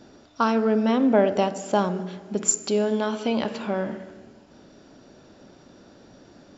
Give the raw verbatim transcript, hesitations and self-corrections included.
I remember that some, but still nothing of her.